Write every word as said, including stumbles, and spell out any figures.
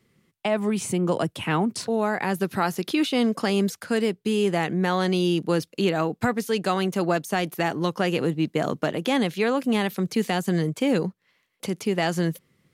every single account. Or as the prosecution claims, could it be that Melanie was, you know, purposely going to websites that look like it would be billed? But again, if you're looking at it from two thousand two to two thousand